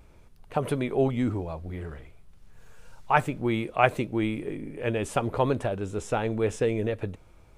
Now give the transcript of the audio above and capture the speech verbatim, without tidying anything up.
Come to me, all you who are weary. I think we, I think we, and as some commentators are saying, we're seeing an epidemic.